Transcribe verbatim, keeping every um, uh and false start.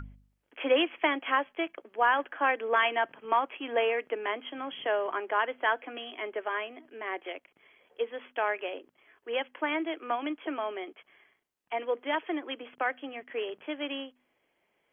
Today's fantastic wildcard lineup, multi-layered dimensional show on goddess alchemy and divine magic is a stargate. We have planned it moment to moment and will definitely be sparking your creativity,